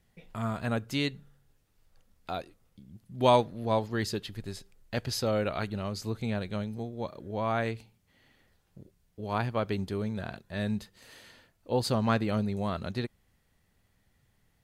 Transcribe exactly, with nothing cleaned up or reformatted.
uh, and I did uh, while while researching for this episode. I you know I was looking at it, going, well, wh- why why have I been doing that? And also, am I the only one? I did.